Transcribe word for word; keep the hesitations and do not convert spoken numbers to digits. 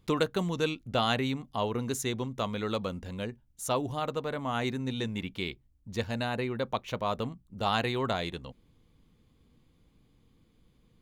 തുടക്കം മുതൽ ദാരയും ഔറംഗസേബും തമ്മിലുള്ള ബന്ധങ്ങൾ സൗഹാർദ്ദപരമായിരുന്നില്ലെന്നിരിക്കെ, ജഹനാരയുടെ പക്ഷപാതം ദാരയോടായിരുന്നു.